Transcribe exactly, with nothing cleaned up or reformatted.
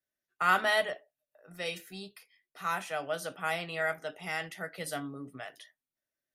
Ahmed Vefik Pasha was a pioneer of the Pan-Turkism movement.